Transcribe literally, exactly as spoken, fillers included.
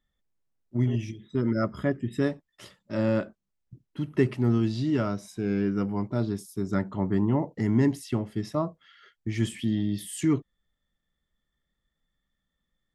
Oui, je sais, mais après, tu sais, euh, toute technologie a ses avantages et ses inconvénients. Et même si on fait ça, je suis sûr